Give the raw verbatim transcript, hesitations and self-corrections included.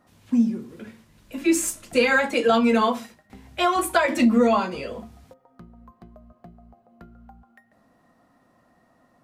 weird. If you stare at it long enough, it will start to grow on you.